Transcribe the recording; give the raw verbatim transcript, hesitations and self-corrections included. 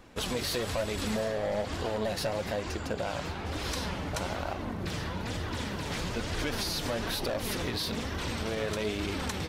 Let me see if I need more or less allocated to that. Um, the drift smoke stuff isn't really